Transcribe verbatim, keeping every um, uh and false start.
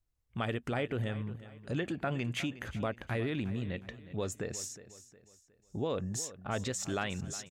My reply to him, a little tongue-in-cheek, but I really mean it, was this: words are just lines.